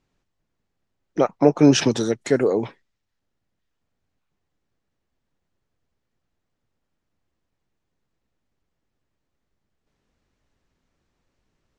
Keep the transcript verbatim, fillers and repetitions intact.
لا، ممكن مش متذكره أوي.